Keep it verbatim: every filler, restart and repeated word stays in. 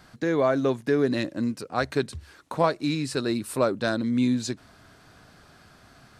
do. I love doing it, and I could quite easily float down a music